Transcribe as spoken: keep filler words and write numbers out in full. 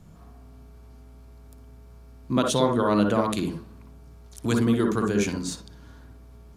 much longer on a donkey with meager provisions.